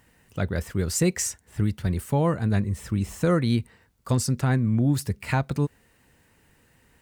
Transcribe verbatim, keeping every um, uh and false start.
Like we have three oh six, three twenty-four, and then in three thirty, Constantine moves the capital